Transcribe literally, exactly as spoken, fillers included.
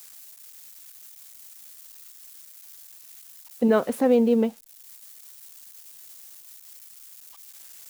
No, está bien, dime.